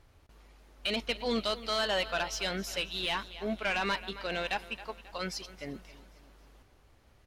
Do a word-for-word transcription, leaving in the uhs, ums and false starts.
En este punto, toda la decoración seguía un programa iconográfico consistente.